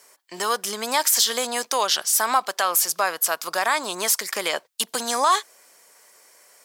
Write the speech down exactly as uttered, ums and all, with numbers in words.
Да вот для меня, к сожалению, тоже. Сама пыталась избавиться от выгорания несколько лет. И поняла...